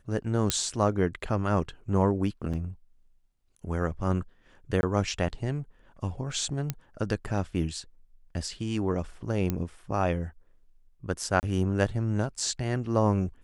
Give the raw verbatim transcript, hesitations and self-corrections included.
Let no sluggard come out, nor weakling. Whereupon there rushed at him a horseman of the Kafirs, as he were a flame of fire. But Sahim let him not stand long,